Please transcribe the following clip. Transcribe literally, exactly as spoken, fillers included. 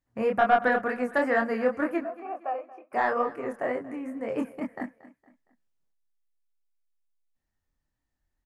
Eh, papá, pero ¿por qué estás llorando? Y yo, porque no quiero estar en Chicago, quiero estar en Disney.